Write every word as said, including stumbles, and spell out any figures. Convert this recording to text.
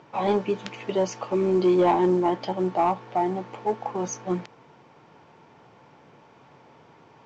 Verein bietet für das kommende Jahr einen weiteren Bauch-Beine-Po-Kurs an.